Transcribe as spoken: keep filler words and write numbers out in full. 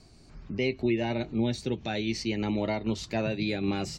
de cuidar nuestro país y enamorarnos cada día más